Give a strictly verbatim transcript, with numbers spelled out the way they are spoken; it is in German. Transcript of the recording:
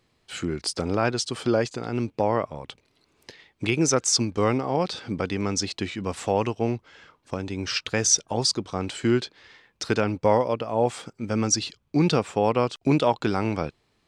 fühlst, dann leidest du vielleicht an einem Bore-out. Im Gegensatz zum Burnout, bei dem man sich durch Überforderung, vor allen Dingen Stress, ausgebrannt fühlt, tritt ein Bore-out auf, wenn man sich unterfordert und auch gelangweilt.